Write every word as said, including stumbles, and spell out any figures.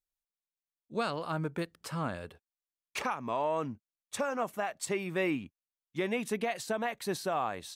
Well, I'm a bit tired. Come on, turn off that T V. You need to get some exercise.